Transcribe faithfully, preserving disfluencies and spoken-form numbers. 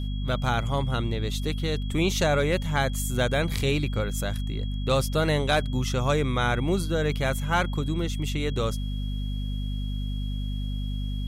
و پرهام هم نوشته که تو این شرایط حدس زدن خیلی کار سختیه. داستان انقدر گوشه های مرموز داره که از هر کدومش میشه یه داستان